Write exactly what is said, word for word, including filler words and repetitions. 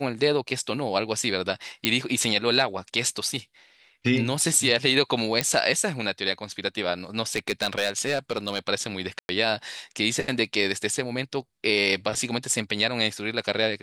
con el dedo que esto no, o algo así, ¿verdad? Y dijo, y señaló el agua, que esto sí. Sí, No sé si has leído como esa, esa es una teoría conspirativa, no, no sé qué tan real sea, pero no me parece muy descabellada, que dicen de que desde ese momento eh, básicamente se empeñaron en destruir la carrera de